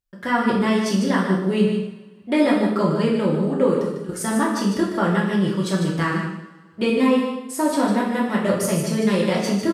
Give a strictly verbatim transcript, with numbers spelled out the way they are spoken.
Cao hiện nay chính là Hùng Win. Đây là một cổng game nổ hũ đổi thực được ra mắt chính thức vào năm hai nghìn không trăm mười tám. Đến nay, sau tròn năm năm hoạt động, sảnh chơi này đã chính thức